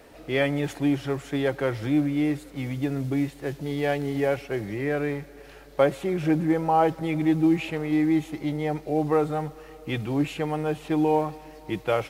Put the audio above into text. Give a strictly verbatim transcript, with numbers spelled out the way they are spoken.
И они, слышавшие, яко жив есть, и виден бысть от неяния яша веры, по сих же двема от них грядущим явись и нем образом, идущему на село, и та ж